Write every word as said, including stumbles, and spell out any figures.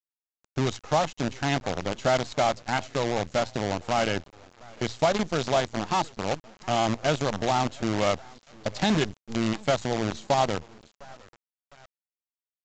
who was crushed and trampled at Travis Scott's Astroworld Festival on Friday, is fighting for his life in the hospital. Um, Ezra Blount, who uh, attended the festival with his father,